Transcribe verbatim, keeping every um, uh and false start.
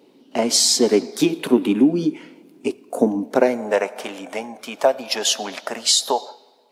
essere dietro di Lui e comprendere che l'identità di Gesù il Cristo